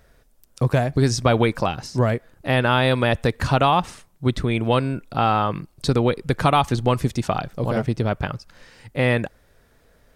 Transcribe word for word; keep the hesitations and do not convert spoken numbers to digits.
Okay. Because it's by weight class. Right. And I am at the cutoff between one, um, so the weight, the cutoff is one fifty-five, okay. one fifty-five pounds. And